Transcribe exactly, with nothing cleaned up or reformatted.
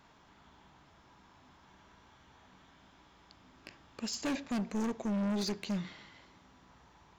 поставь подборку музыки